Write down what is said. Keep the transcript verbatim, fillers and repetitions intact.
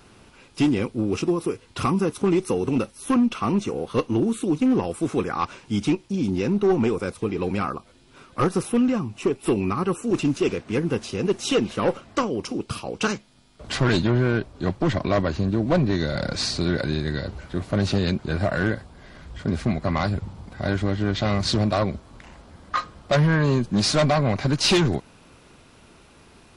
今年五十多岁，常在村里走动的孙长久和卢素英老夫妇俩，已经一年多没有在村里露面了。儿子孙亮却总拿着父亲借给别人的钱的欠条到处讨债。村里就是有不少老百姓就问这个死者的这个就犯罪嫌疑人也是他儿子，说你父母干嘛去了？他就说是上四川打工。但是呢，你四川打工，他的亲属